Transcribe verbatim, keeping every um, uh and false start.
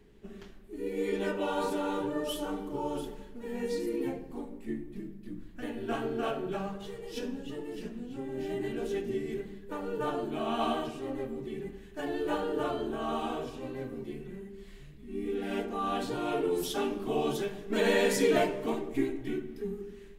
Il n'est pas un ours sans cause, mais il est concu, tu, tu, et la la la, je ne, je ne, je ne, je ne, je ne l'ose dire, la la la, je ne vous dire, et la la la, je ne vous dire. Il n'est pas un ours sans cause, mais il est concu, tu, tu,